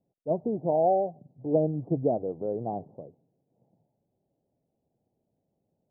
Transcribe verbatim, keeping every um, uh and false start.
Don't these all blend together very nicely?